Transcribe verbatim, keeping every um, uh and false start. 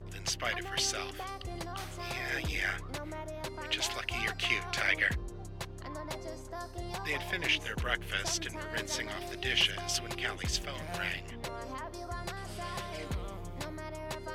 in spite of herself. Yeah, yeah. You're just lucky you're cute, Tiger. They had finished their breakfast and were rinsing off the dishes when Callie's phone rang.